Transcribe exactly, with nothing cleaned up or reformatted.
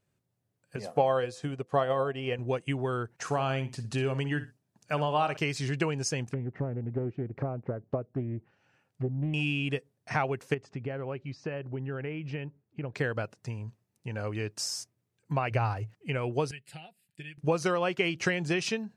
as yeah. far as who the priority and what you were trying to do. I mean, you're in a lot of cases, you're doing the same thing. You're trying to negotiate a contract, but the the need, how it fits together. Like you said, when you're an agent, you don't care about the team. You know, it's my guy. You know, was it tough? Did it? Was there like a transition